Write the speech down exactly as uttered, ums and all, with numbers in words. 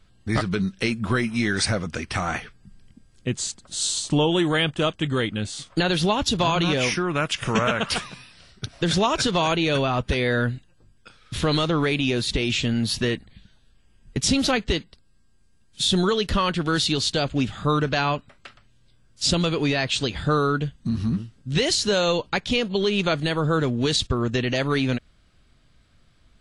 These have been eight great years, haven't they, Ty? It's slowly ramped up to greatness. Now, there's lots of audio. I'm not sure that's correct. There's lots of audio out there from other radio stations that it seems like that some really controversial stuff we've heard about. Some of it we actually heard. Mm-hmm. This, though, I can't believe I've never heard a whisper that it ever even